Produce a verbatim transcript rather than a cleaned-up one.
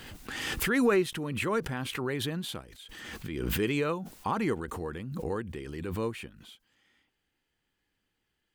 Three ways to enjoy Pastor Ray's insights: via video, audio recording, or daily devotions.